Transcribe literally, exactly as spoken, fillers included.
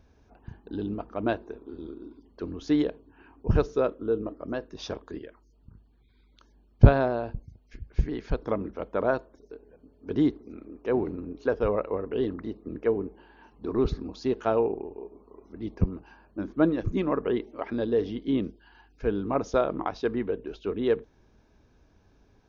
للمقامات التونسية وخاصة للمقامات الشرقية. ففي فترة من الفترات بديت نكون من ثلاثة وأربعين بديت نكون دروس الموسيقى، وبديتهم من ثمانية اثنين وأربعين واحنا لاجئين في المرسى مع الشبيبة الدستورية.